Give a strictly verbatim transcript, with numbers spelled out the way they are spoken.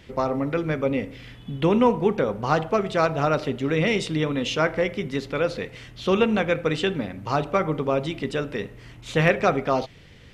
पारमंडल में बने दोनों गुट भाजपा विचारधारा से जुड़े हैं, इसलिए उन्हें शक है कि जिस तरह से सोलन नगर परिषद में भाजपा गुटबाजी के चलते शहर का विकास